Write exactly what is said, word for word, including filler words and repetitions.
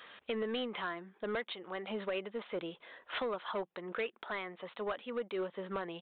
In the meantime, the merchant went his way to the city, full of hope and great plans as to what he would do with his money,